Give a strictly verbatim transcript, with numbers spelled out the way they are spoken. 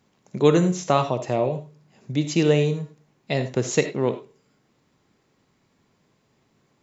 Golden Star Hotel, Beatty Lane and Pesek Road